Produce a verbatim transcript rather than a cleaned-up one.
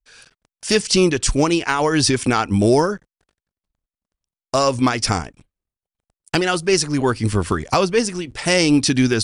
fifteen to twenty hours, if not more, of my time. I mean, I was basically working for free. I was basically paying to do this